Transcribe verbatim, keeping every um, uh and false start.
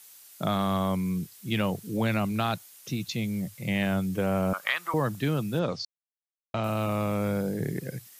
um, you know, when I'm not teaching and uh, and or I'm doing this. Uh,